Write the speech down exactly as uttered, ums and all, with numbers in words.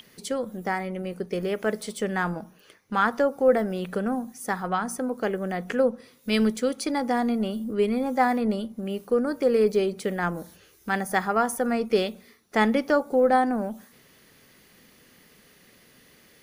దానిని మీకు తెలియపరచుచున్నాము. మాతో కూడా మీకును సహవాసము కలుగునట్లు మేము చూచిన దానిని వినిన దానిని మీకును తెలియజేయుచున్నాము. మన సహవాసమైతే తండ్రితో కూడాను